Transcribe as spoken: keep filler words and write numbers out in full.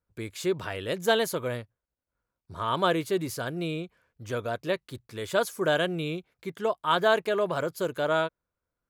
अपेक्षेभायलेंच जालें सगळें. म्हामारीच्या दिसांनी जगांतल्या कितल्याशाच फुडाऱ्यांनी कितलो आदार केलो भारत सरकाराक.